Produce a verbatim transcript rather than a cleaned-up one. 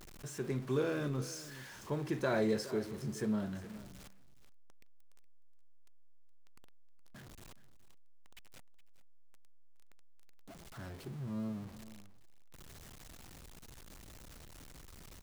Você tem planos? Como que tá aí as coisas pro fim de semana? Ah, que bom.